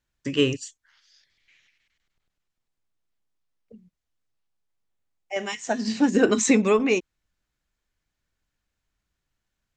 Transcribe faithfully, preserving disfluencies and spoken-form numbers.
Português. É mais fácil de fazer o nosso embromê.